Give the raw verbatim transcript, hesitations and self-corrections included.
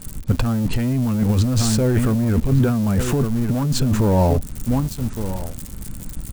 The time came when it was necessary for me to put down my foot once and for all. Once and for all.